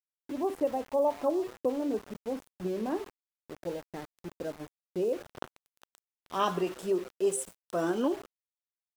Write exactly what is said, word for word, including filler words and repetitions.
E você vai colocar um pano aqui por cima. Vou colocar aqui para você. Abre aqui esse pano.